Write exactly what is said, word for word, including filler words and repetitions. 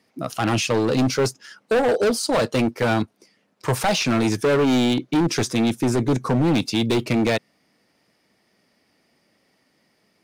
financial interest. Or also, I think um, professional is very interesting. If it's a good community, they can get